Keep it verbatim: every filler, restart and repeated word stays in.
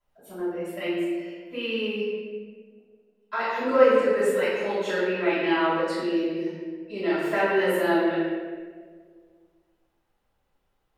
Some of these things. The I I'm going through this, like, whole journey right now between, you know, feminism